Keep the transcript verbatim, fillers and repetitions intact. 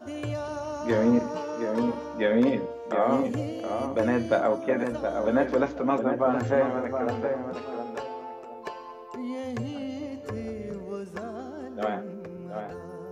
جميل جميل جميل اه اه بنات بقى وكده بقى بنات ولفت نظر بقى. انا فاهم انا الكلام ده تمام تمام.